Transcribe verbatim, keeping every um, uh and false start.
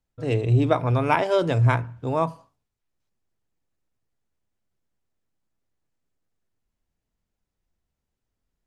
có thể hy vọng là nó lãi hơn chẳng hạn, đúng không?